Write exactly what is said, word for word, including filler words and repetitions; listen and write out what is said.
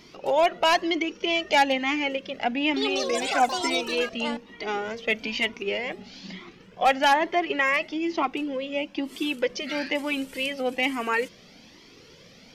और बाद में देखते हैं क्या लेना है। लेकिन अभी हमने बेबी शॉप से ये तीन स्वेट टी शर्ट लिया है और ज़्यादातर इनाया की ही शॉपिंग हुई है क्योंकि बच्चे जो होते हैं वो इंक्रीज़ होते हैं हमारे